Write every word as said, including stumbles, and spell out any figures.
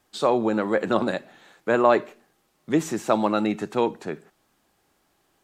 soul winner written on it. They're like, this is someone I need to talk to.